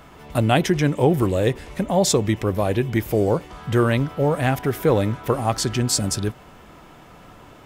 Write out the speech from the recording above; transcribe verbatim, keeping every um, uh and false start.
A nitrogen overlay can also be provided before, during, or after filling for oxygen-sensitive.